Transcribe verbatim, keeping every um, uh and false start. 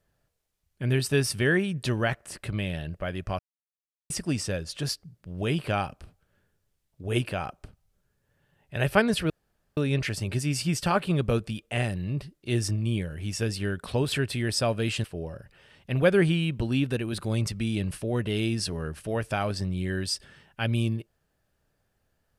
And there's this very direct command by the apostle. It basically says, just wake up, wake up. And I find this really, really interesting because he's, he's talking about the end is near. He says you're closer to your salvation for. And whether he believed that it was going to be in four days or four thousand years, I mean,